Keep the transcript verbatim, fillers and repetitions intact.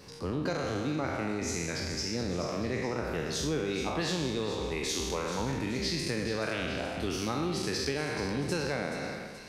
Con un carro de imágenes en las que enseñando la primera ecografía de su bebé ha presumido de su por el momento inexistente barriga. Tus mamis te esperan con muchas ganas.